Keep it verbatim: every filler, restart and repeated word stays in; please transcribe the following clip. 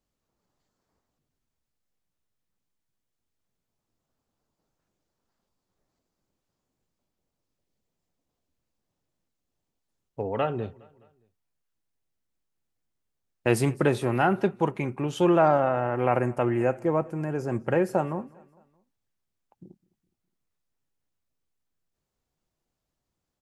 Órale. Es impresionante porque incluso la, la rentabilidad que va a tener esa empresa, ¿no?